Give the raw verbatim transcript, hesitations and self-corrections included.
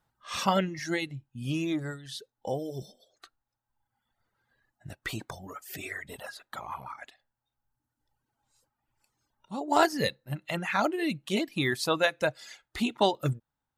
hundred years old. And the people revered it as a god. What was it? And, and how did it get here so that the people of